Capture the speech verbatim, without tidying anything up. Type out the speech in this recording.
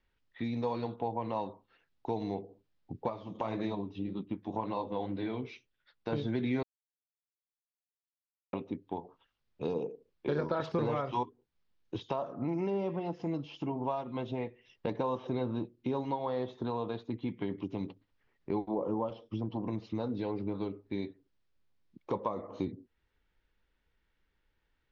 que ainda olham para o Ronaldo como quase o pai deles e do tipo, o Ronaldo é um deus, estás a Sim. ver? E eu, tipo, eh, Eu já está a eu, se calhar estorvar. estou, está, nem é bem a cena de estrovar, mas é aquela cena de ele não é a estrela desta equipa. E, por exemplo, eu, eu acho que, por exemplo, o Bruno Fernandes é um jogador que, capaz, que